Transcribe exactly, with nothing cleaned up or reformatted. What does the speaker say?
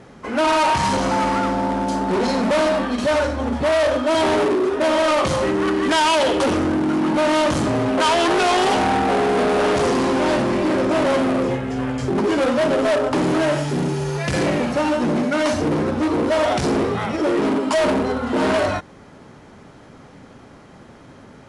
No! Queriendo quitar el control, no, no, no, no, no, no. You don't never let me rest. Every time you be nice, you do that. You don't never let me rest.